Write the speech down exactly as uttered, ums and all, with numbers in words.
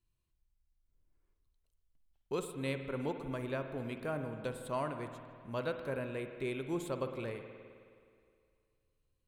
ਉਸ ਨੇ ਪ੍ਰਮੁੱਖ ਮਹਿਲਾ ਭੂਮਿਕਾ ਨੂੰ ਦਰਸਾਉਣ ਵਿੱਚ ਮਦਦ ਕਰਨ ਲਈ ਤੇਲਗੂ ਸਬਕ ਲਏ।